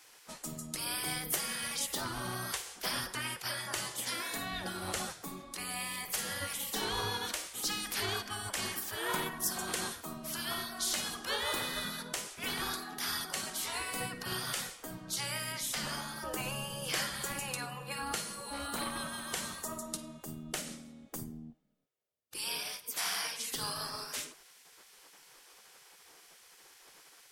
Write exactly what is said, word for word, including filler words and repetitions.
别再说他背叛了承诺，别再说是他不该犯错，放手吧，让他过去吧，至少你还拥有我。别再说